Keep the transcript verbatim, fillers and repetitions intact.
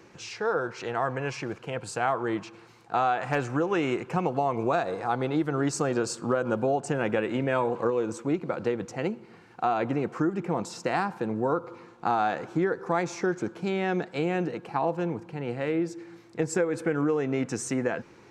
church and our ministry with Campus Outreach uh, has really come a long way. I mean, even recently, just read in the bulletin, I got an email earlier this week about David Tenney uh, getting approved to come on staff and work uh, here at Christ Church with Cam and at Calvin with Kenny Hayes. And so it's been really neat to see that.